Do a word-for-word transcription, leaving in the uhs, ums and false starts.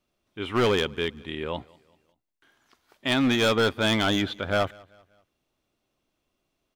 is really a big deal. And the other thing I used to have